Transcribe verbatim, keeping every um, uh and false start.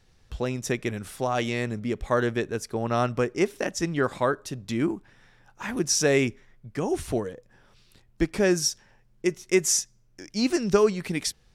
plane ticket and fly in and be a part of it that's going on. But if that's in your heart to do, I would say go for it, because it's, it's, even though you can experience